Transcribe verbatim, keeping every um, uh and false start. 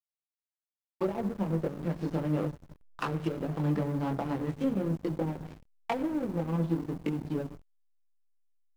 what I do have with Antonio, I feel definitely going on behind the scenes is that everyone around you is a big deal.